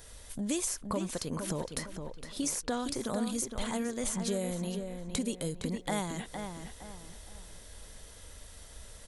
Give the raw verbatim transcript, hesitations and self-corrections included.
This comforting thought, he started on his perilous journey to the open air.